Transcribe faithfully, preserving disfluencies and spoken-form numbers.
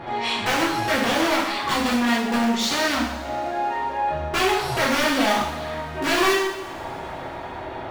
ولی خدایا اگه من گم شم، ولی خدایا من